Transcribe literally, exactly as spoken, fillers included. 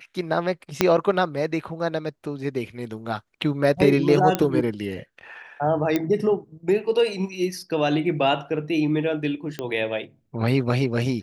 कि ना मैं किसी और को, ना मैं देखूंगा, ना मैं तुझे देखने दूंगा, क्यों मैं भाई तेरे लिए हूं, मजाक तू भी। मेरे लिए है। हाँ भाई देख लो, मेरे को तो इन, इस कवाली की बात करते ही मेरा दिल खुश हो गया भाई। वही वही वही।